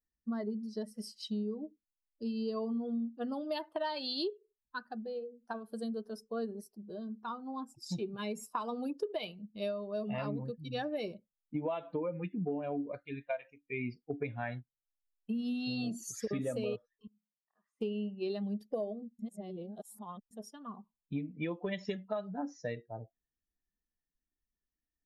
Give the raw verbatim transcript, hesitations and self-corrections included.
meu marido já assistiu e eu não, eu não me atraí, acabei, tava fazendo outras coisas, estudando e tal, não assisti, mas falam muito bem, eu, eu, é algo que eu queria ver. E o ator é muito bom, é o, aquele cara que fez Oppenheimer. Isso, eu sei. Sim, ele é muito bom, ele é sensacional. E, e eu conheci ele por causa da série, cara.